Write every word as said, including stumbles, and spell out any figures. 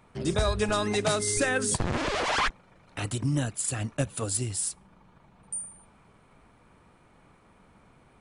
The Belgian omnibus says, I did not sign up for this.